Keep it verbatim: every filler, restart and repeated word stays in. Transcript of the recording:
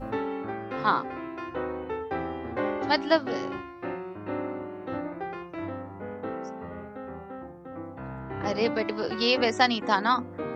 हाँ, मतलब अरे बट ये वैसा नहीं था ना।